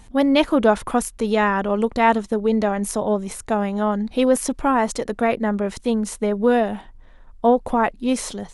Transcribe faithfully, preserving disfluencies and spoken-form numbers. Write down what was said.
When Nekhludoff crossed the yard or looked out of the window and saw all this going on, he was surprised at the great number of things there were, all quite useless.